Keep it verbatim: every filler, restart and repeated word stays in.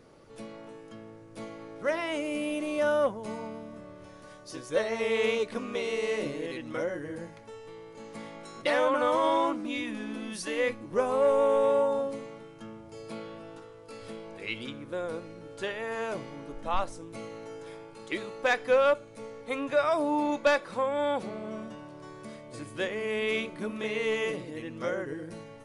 radio since they committed murder down on Music Row. They'd even tell the possum to pack up and go back home since they committed murder